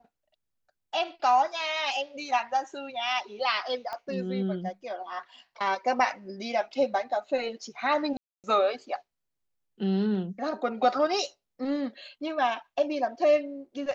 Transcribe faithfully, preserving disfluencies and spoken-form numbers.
Em có nha, em đi làm gia sư nha. Ý là em đã tư duy một cái Ừm. kiểu là à, các bạn đi làm thêm bán cà phê chỉ hai mươi nghìn giờ ấy chị ạ. Ừm. Làm quần quật luôn ý. Ừ. Nhưng mà em đi làm thêm, đi dạy